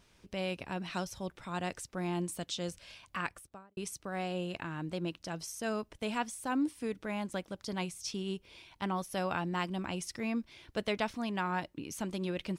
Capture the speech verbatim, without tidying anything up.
big um, household products brands such as Axe body spray. Um, they make Dove soap. They have some food brands like Lipton iced tea and also uh, Magnum ice cream, but they're definitely not something you would consider